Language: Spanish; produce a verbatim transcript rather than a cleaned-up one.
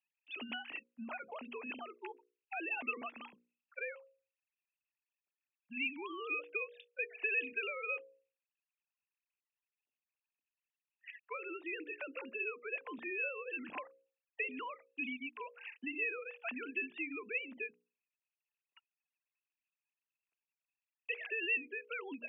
Marco Antonio Marco, Alejandro Magno, creo. Ninguno de los dos. Excelente, la verdad. ¿Cuál de los siguientes cantantes de ópera es considerado el mejor tenor lírico ligero español del siglo veinte? Excelente pregunta.